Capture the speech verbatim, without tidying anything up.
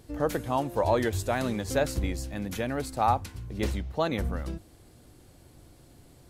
Perfect home for all your styling necessities, and the generous top, it gives you plenty of room.